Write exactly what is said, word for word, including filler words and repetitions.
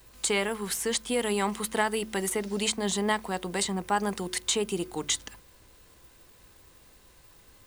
Вчера в същия район пострада и петдесетгодишна жена, която беше нападната от четири кучета.